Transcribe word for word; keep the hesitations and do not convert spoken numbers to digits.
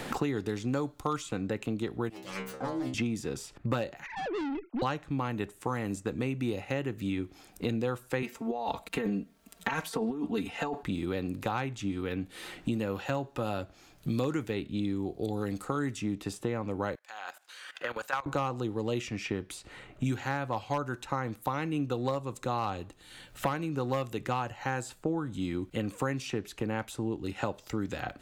clear. There's no person that can get rid of only Jesus, but like-minded friends that may be ahead of you in their faith walk can absolutely help you and guide you and, you know, help uh, motivate you or encourage you to stay on the right path. And without godly relationships, you have a harder time finding the love of God, finding the love that God has for you, and friendships can absolutely help through that.